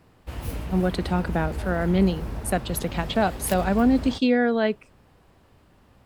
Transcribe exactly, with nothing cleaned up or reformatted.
on what to talk about for our mini, except just to catch up. So I wanted to hear, like